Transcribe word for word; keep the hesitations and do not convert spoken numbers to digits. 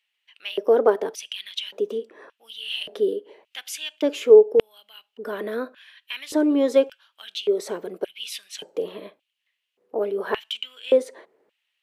मैं एक और बात आपसे कहना चाहती थी, वो ये है कि तब से अब तक शो को अब आप गाना अमेज़न म्यूज़िक और जियो सावन पर भी सुन सकते हैं। All you have to do is